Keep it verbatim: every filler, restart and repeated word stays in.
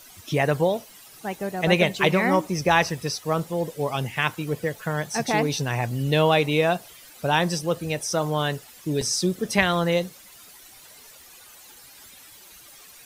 gettable. Like Odell and again, Junior? I don't know if these guys are disgruntled or unhappy with their current situation. Okay. I have no idea. But I'm just looking at someone who is super talented,